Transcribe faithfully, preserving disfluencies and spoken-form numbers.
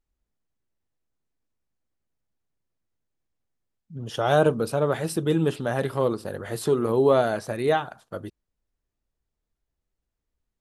مش عارف، بس انا بحس بيل مش مهاري خالص، يعني بحسه اللي هو سريع فبي...